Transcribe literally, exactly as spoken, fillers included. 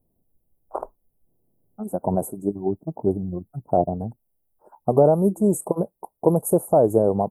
Aí já começa o dia outra coisa, outra cara, né? Agora me diz, como é, como é que você faz? É uma,